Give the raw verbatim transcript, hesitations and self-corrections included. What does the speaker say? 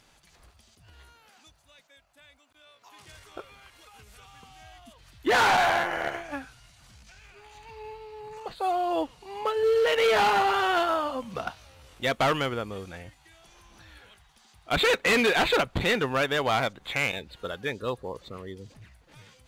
Yeah! Muscle Millennium! Yep, I remember that move name. I should end it. I should have pinned him right there while I had the chance, but I didn't go for it for some reason.